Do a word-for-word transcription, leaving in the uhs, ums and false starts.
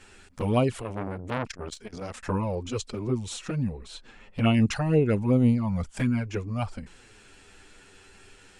The life of an adventuress is, after all, just a little strenuous, and I am tired of living on the thin edge of nothing.